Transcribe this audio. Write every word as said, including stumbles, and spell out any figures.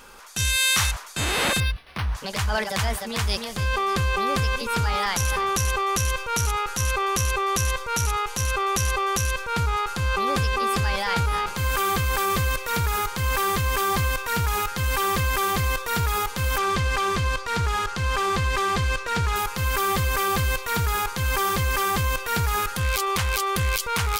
Make our the best music. Music is my life. Music is my life.